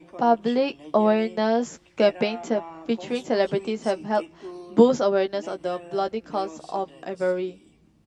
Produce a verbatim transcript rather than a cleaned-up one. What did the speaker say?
Public awareness campaigns have, featuring celebrities have helped boost awareness of the bloody cost of ivory.